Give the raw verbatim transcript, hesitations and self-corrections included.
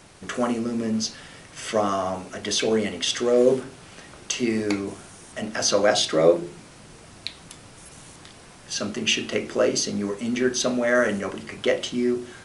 twenty lumens from a disorienting strobe to an S O S strobe. Something should take place and you were injured somewhere and nobody could get to you.